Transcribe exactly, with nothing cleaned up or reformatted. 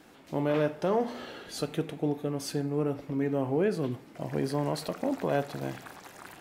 O omeletão. Isso aqui eu tô colocando a cenoura no meio do arroz, ó. O arrozão nosso tá completo, velho.